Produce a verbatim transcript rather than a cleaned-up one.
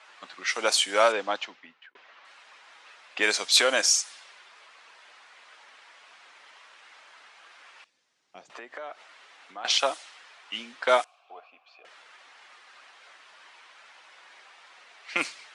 construyó la ciudad de Machu Picchu. ¿Quieres opciones? Azteca, maya, inca o egipcia.